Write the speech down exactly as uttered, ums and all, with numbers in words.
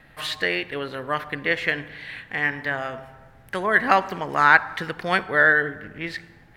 state. It was a rough condition, and uh, the Lord helped him a lot to the point where he's